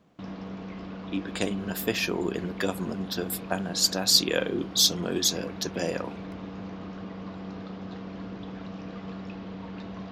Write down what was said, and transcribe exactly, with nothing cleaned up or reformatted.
He became an official in the government of Anastasio Somoza Debayle.